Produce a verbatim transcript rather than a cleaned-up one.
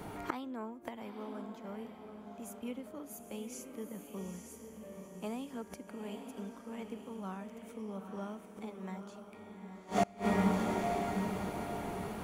I know that I will enjoy this beautiful space to the fullest, and I hope to create incredible art full of love and magic.